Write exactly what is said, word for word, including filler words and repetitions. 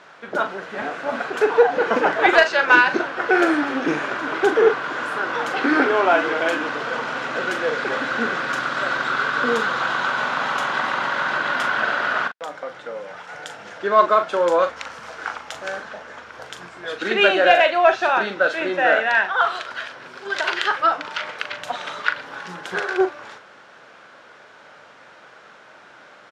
Fizesse más! Jól látja a helyzetet. Ez a gyerek. Van kapcsolva. Ki van kapcsolva? Sprint, gyere gyorsan! Sprintbe, sprintbe! Hú, de lábam!